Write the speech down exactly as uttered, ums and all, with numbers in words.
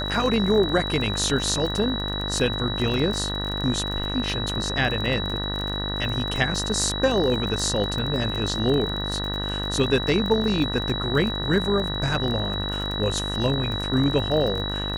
"Out in your reckoning, Sir Sultan," said Virgilius, whose patience was at an end, and he cast a spell over the Sultan and his lords, so that they believed that the great river of Babylon was flowing through the hall